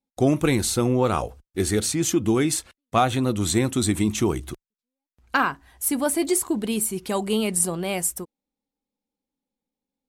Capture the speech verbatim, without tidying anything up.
Compreensão oral. Exercício dois, página duzentos e vinte e oito. A. Se você descobrisse que alguém é desonesto,